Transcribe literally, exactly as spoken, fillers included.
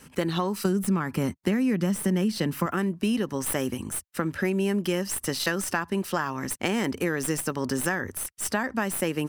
Then Whole Foods Market. They're your destination for unbeatable savings. From premium gifts to show-stopping flowers and irresistible desserts. Start by saving